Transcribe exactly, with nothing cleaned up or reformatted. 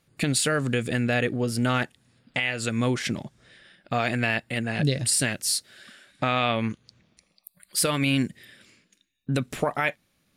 conservative in that it was not as emotional uh, in that in that yeah. sense. Um, so I mean, the pro- I,